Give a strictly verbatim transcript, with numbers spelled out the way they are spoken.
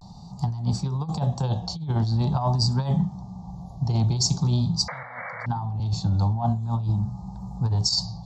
And then if you look at the tiers, the, all this red, they basically spell out the denomination, the one million with its